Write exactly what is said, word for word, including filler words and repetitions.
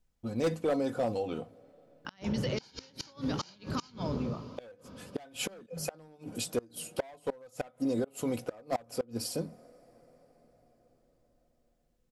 Net bir Americano oluyor. Yani evimizde espresso olmuyor, Americano oluyor. Evet. Yani şöyle, sen onun işte daha sonra sertliğine göre su miktarını artırabilirsin.